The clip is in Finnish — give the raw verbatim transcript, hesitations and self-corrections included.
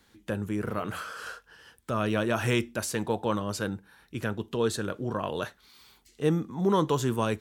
virran tai, ja, ja heittää sen kokonaan sen ikään kuin toiselle uralle. En, mun on tosi vaikea